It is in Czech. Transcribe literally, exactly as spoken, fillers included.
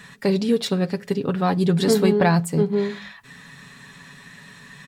každého člověka, který odvádí dobře mm-hmm. svoji práci. Mm-hmm.